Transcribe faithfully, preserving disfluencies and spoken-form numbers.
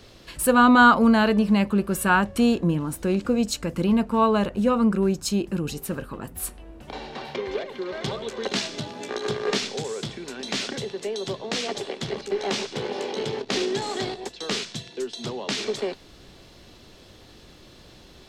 Sa vama u narednih nekoliko sati Milan Stojiljković, Katarina Kolar, Jovan Grujić i Ružica Vrhovac.